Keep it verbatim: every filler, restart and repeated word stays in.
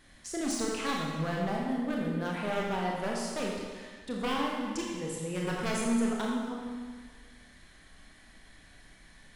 Sinister cavern where men and women are held by adverse fate to writhe ridiculously in the presence of uncommon